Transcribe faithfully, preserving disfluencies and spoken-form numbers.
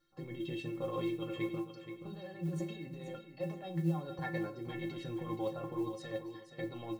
meditation করো, এই করো, সেই করো, সেই করো, দেখা যাচ্ছে কি যে এত টাইম কিন্তু আমাদের থাকে না যে মেডিটেশন করবো, তারপর হচ্ছে একদম মন